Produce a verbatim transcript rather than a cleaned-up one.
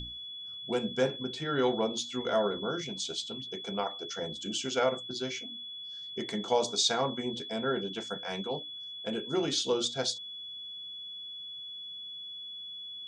When bent material runs through our immersion systems, it can knock the transducers out of position, it can cause the sound beam to enter at a different angle, and it really slows testing.